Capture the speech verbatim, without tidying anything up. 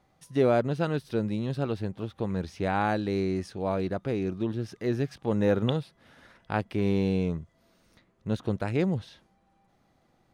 Llevarnos a nuestros niños a los centros comerciales o a ir a pedir dulces es exponernos a que nos contagiemos.